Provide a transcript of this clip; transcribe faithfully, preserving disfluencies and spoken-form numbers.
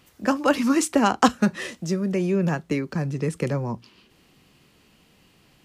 頑張りました自分で言うなっていう感じですけども、